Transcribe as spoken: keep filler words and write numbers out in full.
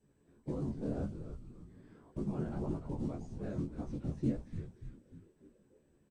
Und, äh, und wollen einfach mal gucken, was, ähm, was so passiert.